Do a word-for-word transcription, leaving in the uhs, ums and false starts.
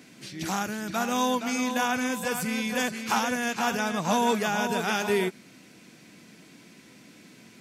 کربلا می‌لرزه زیر هر قدم های علی.